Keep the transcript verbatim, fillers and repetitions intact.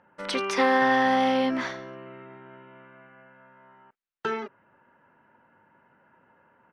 After time.